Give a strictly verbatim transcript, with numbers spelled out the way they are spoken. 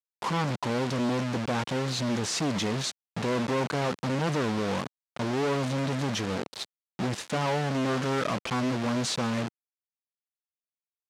chronicled amid the battles and the sieges, there broke out another war, a war of individuals, with foul murder upon the one side,